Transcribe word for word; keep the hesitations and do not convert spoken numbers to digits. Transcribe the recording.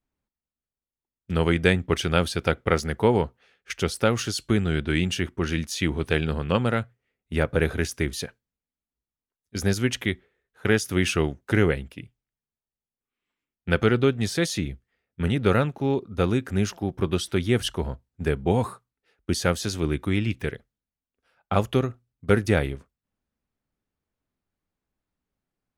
Новий день починався так празниково, що, ставши спиною до інших пожильців готельного номера, я перехрестився. З незвички хрест вийшов кривенький. Напередодні сесії мені до ранку дали книжку про Достоєвського, де Бог писався з великої літери. Автор – Бердяєв.